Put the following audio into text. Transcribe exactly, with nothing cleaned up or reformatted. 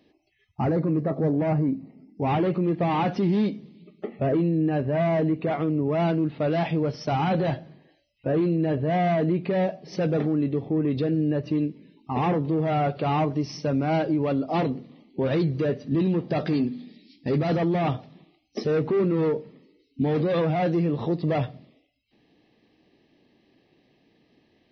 عليكم بتقوى الله وعليكم بطاعته، فإن ذلك عنوان الفلاح والسعادة، فإن ذلك سبب لدخول جنة عرضها كعرض السماء والأرض أعدت للمتقين. عباد الله، سيكون موضوع هذه الخطبة